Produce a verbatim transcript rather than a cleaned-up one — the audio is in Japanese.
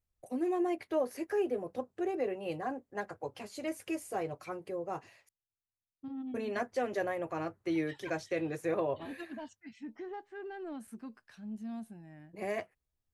このままいくと、世界でもトップレベルに、なんなんかこうキャッシュレス決済の環境がうこになん。っちゃうんじゃないのかなっていう気がしてるんですよ。いや、でも確かに複雑なのはすごく感じますね。ね。